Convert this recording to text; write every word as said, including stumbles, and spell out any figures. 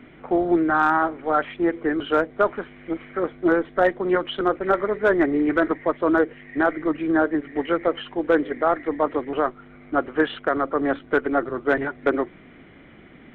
ku na właśnie tym, że te okres strajku nie otrzyma wynagrodzenia, nie, nie będą płacone nadgodziny, więc w budżetach szkół będzie bardzo, bardzo duża nadwyżka, natomiast te wynagrodzenia będą